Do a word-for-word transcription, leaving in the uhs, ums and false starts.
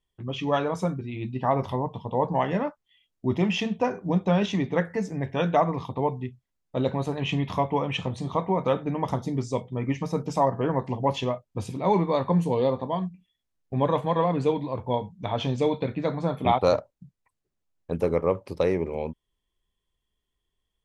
المشي الواعي ده مثلا بيديك عدد خطوات خطوات معينه، وتمشي انت وانت ماشي بتركز انك تعد عدد الخطوات دي. قال لك مثلا امشي مية خطوه، امشي خمسين خطوه، تعد ان هم خمسين بالظبط، ما يجيش مثلا تسعة وأربعين وما تلخبطش بقى. بس في الاول بيبقى ارقام صغيره طبعا، ومره في مره بقى بيزود الارقام ده عشان يزود تركيزك مثلا في العد. انت انت جربت طيب الموضوع